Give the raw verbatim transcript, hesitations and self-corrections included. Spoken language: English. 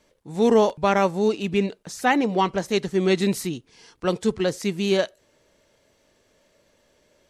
Vuro Baravu ibin signing one plus state of emergency, belong two plus severe